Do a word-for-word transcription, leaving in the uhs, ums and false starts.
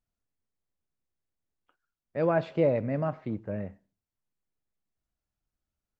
Eu acho que é, mesma fita, é.